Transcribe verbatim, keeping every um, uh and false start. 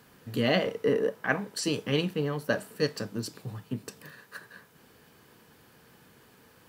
get. I don't see anything else that fits at this point.